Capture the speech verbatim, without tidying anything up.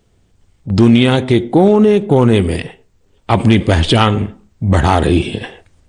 दुनिया के कोने कोने में अपनी पहचान बढ़ा रही है।